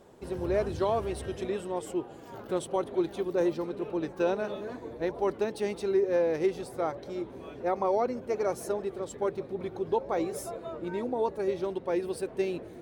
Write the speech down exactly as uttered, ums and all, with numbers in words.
E mulheres jovens que utilizam o nosso transporte coletivo da região metropolitana. É importante a gente é, registrar que é a maior integração de transporte público do país. Em nenhuma outra região do país você tem